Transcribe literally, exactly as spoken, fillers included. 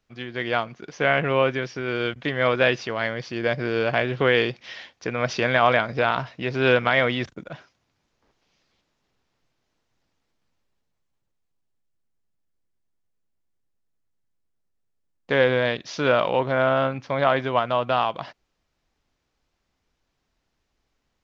剧这个样子。虽然说就是并没有在一起玩游戏，但是还是会就那么闲聊两下，也是蛮有意思的。对对，是我可能从小一直玩到大吧。